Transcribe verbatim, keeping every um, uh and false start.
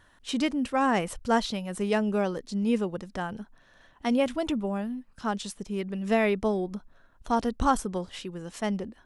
She didn't rise, blushing as a young girl at Geneva would have done, and yet Winterbourne, conscious that he had been very bold, thought it possible she was offended.